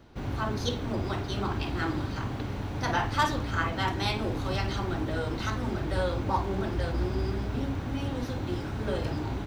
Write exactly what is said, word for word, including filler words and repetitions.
ความคิดหนูเหมือนที่หมอแนะนำอะค่ะแต่แบบถ้าสุดท้ายแบบแม่หนูเขายังทำเหมือนเดิมทักหนูเหมือนเดิมบอกหนูเหมือนเดิมไม่ไม่รู้สึกดีขึ้นเลยอะหมอ